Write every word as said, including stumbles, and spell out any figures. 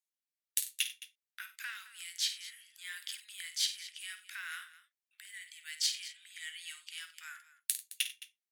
Apar wi acel nyaka ki mia acel ki apar bedo adip acel mia aryo ki apar.